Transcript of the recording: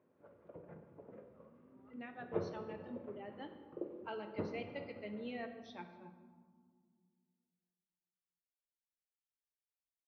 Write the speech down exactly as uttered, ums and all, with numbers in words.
Anava a passar una temporada a la caseta que tenia a Russafa.